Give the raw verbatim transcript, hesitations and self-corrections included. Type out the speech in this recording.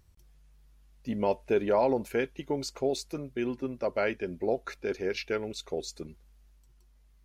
Die Material- und Fertigungskosten bilden dabei den Block der Herstellungskosten.